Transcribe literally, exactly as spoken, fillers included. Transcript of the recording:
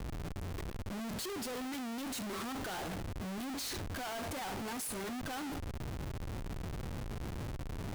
नीचे जल में निज महाकाल, निज का अर्थ है अपना स्वयं का,